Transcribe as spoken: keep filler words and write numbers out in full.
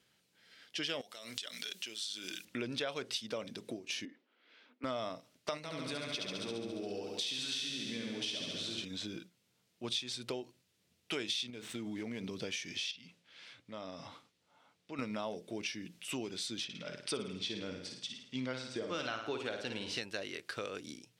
就像我刚刚讲的，就是人家会提到你的过去，那当他们这样讲的时候，我其实心里面我想的事情是，我其实都对新的事物永远都在学习，那不能拿我过去做的事情来证明现在的自己，应该是这样。不能拿过去来证明现在也可以。